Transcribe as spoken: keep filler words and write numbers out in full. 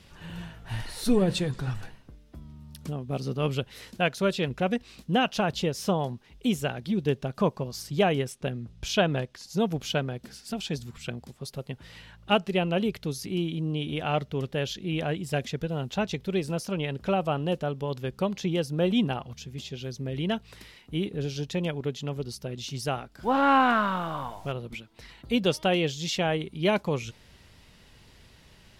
Słuchajcie enklawy. No, bardzo dobrze. Tak, słuchajcie enklawy. Na czacie są Izak, Judyta, Kokos, ja jestem, Przemek, znowu Przemek, zawsze jest dwóch Przemków ostatnio, Adrian Aliktus i inni, i Artur też, i Izak się pyta na czacie, który jest na stronie enklawa kropka net albo odwyk kropka com, czy jest Melina. Oczywiście, że jest Melina i życzenia urodzinowe dostaje dziś Izak. Wow! Bardzo dobrze. I dostajesz dzisiaj, jako że